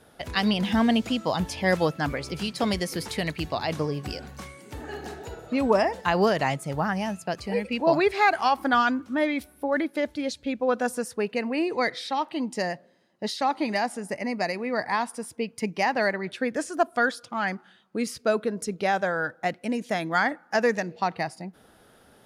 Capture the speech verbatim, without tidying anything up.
I mean, how many people? I'm terrible with numbers. If you told me this was two hundred people, I'd believe you. You would? I would. I'd say, wow, yeah, it's about two hundred people. Well, we've had off and on maybe forty, fifty-ish people with us this weekend. We were shocking to, as shocking to us as to anybody. We were asked to speak together at a retreat. This is the first time we've spoken together at anything, right? Other than podcasting.